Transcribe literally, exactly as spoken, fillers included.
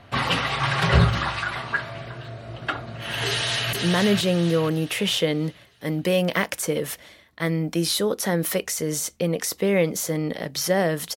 Managing your nutrition and being active and these short-term fixes, inexperienced and observed,